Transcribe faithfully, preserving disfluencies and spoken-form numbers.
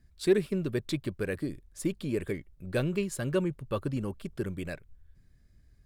சிர்ஹிந்த் வெற்றிக்குப் பிறகு, சீக்கியர்கள் கங்கை சங்கமிப்புப் பகுதி நோக்கித் திரும்பினர்.